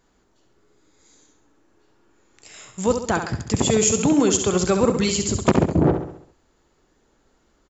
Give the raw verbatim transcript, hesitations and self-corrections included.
вот так ты все еще думаешь что разговор близится к тупику